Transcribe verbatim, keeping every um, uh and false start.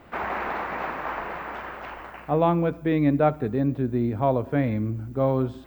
Along with being inducted into the Hall of Fame goes